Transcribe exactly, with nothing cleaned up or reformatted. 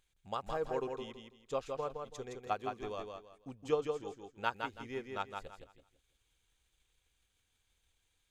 মাথায় বড় টিপ, চশমার পিছনে কাজল দেওয়া, উজ্জ্বল চোখ, নাকে হীরের নাকছাবি।